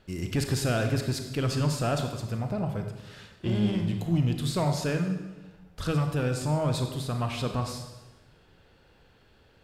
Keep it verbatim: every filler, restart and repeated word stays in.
Et qu'est-ce que ça, qu'est-ce que, quelle incidence ça a sur ta santé mentale, en fait. Et mmh. du coup, il met tout ça en scène, très intéressant, et surtout, ça marche, ça passe.